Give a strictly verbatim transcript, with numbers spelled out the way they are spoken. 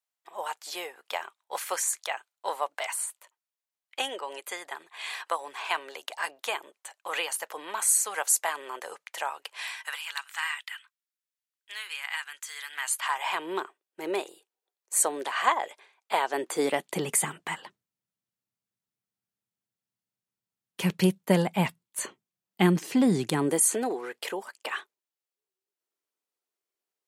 och att ljuga och fuska och vara bäst. En gång i tiden var hon hemlig agent och reste på massor av spännande uppdrag över hela världen. Nu är äventyren mest här hemma med mig. Som det här äventyret till exempel. Kapitel ett. En flygande snorkråka.